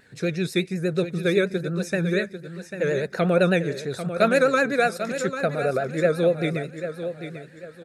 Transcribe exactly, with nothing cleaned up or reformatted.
Çocuğu sekizde dokuzda yatırdın mı sen de e, kamerana geçiyorsun. Kameralar biraz küçük kameralar. Biraz o benim.